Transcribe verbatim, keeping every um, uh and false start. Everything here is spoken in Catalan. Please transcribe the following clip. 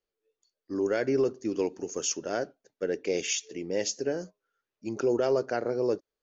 L'horari lectiu del professorat per aqueix trimestre inclourà la càrrega lectiva.